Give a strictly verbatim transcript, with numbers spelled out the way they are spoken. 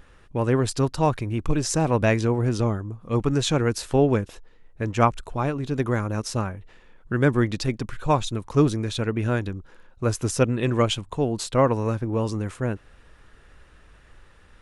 While they were still talking, he put his saddlebags over his arm, opened the shutter its full width, and dropped quietly to the ground outside, remembering to take the precaution of closing the shutter behind him, lest the sudden inrush of cold startle the Leffingwells and their friend.